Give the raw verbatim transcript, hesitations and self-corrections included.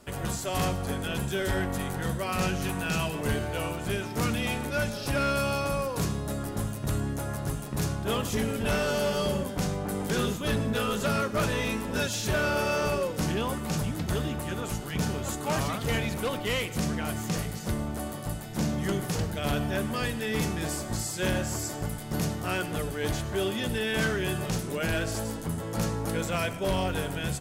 Microsoft in a dirty garage, and now Windows is running the show. Don't you know? Bill's Windows are running the show. Bill, can you really get us Ringo Starr? Of course you can. He's Bill Gates, for God's sakes. You forgot that my name is Success. I'm the rich billionaire in the West, 'cause I bought M S